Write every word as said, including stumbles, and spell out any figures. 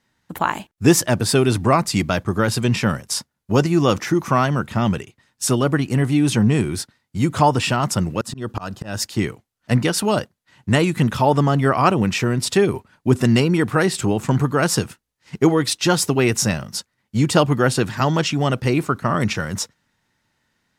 Apply. This episode is brought to you by Progressive Insurance. Whether you love true crime or comedy, celebrity interviews or news, you call the shots on what's in your podcast queue. And guess what? Now you can call them on your auto insurance too with the Name Your Price tool from Progressive. It works just the way it sounds. You tell Progressive how much you want to pay for car insurance,